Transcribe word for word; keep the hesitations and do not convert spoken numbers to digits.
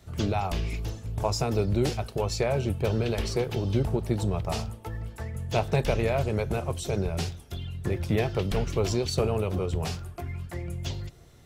plus large. Passant de deux à trois sièges, il permet l'accès aux deux côtés du moteur. La fenêtre arrière est maintenant optionnelle. Les clients peuvent donc choisir selon leurs besoins.